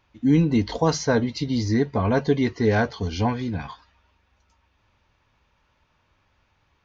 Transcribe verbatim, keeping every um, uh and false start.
Une des trois salles utilisées par l'Atelier Théâtre Jean Vilar.